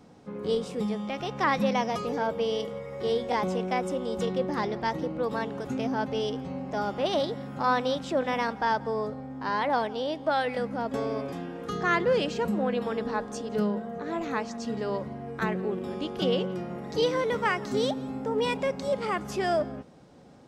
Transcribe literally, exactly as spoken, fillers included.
এই সুযোগটাকে কাজে লাগাতে হবে। এই গাছের কাছে নিজেকে ভালো পাখি প্রমাণ করতে হবে, তবেই অনেক সোনার আম পাবো আর অনেক বড়লোক হব। কালু এসব মনে মনে ভাবছিল আর হাসছিল। আর অন্যদিকে, কি হলো পাখি, তুমি এত কি ভাবছো?